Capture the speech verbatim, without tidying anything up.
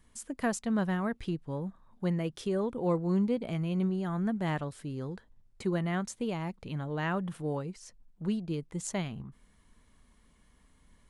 It's the custom of our people, when they killed or wounded an enemy on the battlefield, to announce the act in a loud voice. We did the same.